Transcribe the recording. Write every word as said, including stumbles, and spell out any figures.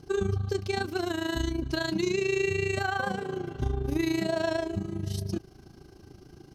Porque a ventania vieste